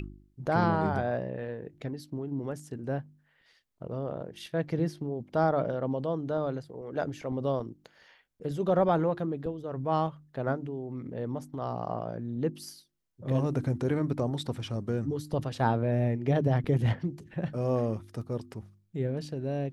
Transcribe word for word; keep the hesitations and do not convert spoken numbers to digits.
بتاع ايه ده؟ آه، كان اسمه ايه الممثل ده؟ آه، مش فاكر اسمه، بتاع ر- رمضان ده ولا اسمه، لا مش رمضان. الزوجة الرابعة، اللي هو كان متجوز أربعة، كان عنده م- مصنع لبس. اه، ده كان كان تقريبا بتاع مصطفى شعبان. مصطفى شعبان، جدع كده انت. اه، افتكرته. يا باشا ده